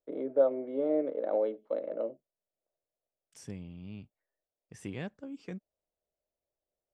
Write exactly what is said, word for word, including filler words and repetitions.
Y también era muy bueno. Sí. ¿Sigue hasta vigente?